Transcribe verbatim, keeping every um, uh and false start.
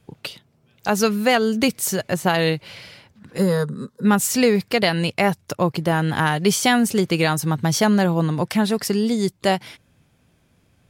bok. Alltså väldigt så här, uh, man slukar den i ett och den är, det känns lite grann som att man känner honom och kanske också lite